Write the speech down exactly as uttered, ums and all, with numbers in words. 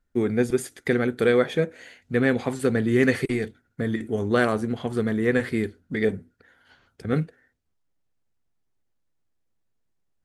والناس بس بتتكلم عليه بطريقه وحشه. انما هي محافظه مليانه خير، ملي... والله العظيم محافظه مليانه خير بجد. تمام.